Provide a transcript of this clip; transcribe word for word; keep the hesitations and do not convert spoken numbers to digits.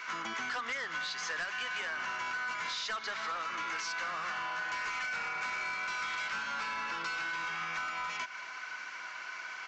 Come in, she said, I'll give you shelter from the storm.